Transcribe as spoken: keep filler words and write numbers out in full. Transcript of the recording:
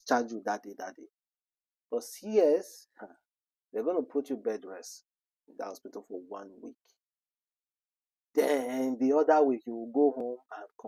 charge you that day, that day. But C S, huh, they're going to put you bed rest in the hospital for one week. Then the other week you will go home and